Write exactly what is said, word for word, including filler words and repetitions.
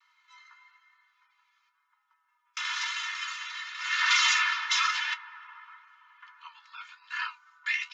I'm eleven now, bitch.